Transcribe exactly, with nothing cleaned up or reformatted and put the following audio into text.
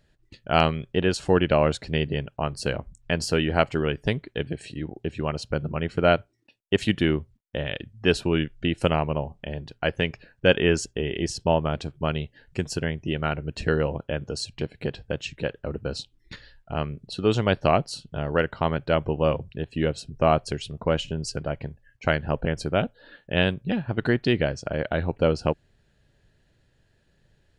um, it is forty dollars Canadian on sale. And so you have to really think if, if you if you want to spend the money for that. If you do, uh, this will be phenomenal. And I think that is a, a small amount of money considering the amount of material and the certificate that you get out of this. Um, so those are my thoughts. Uh, write a comment down below if you have some thoughts or some questions, and I can try and help answer that. And yeah, have a great day, guys. I, I hope that was helpful.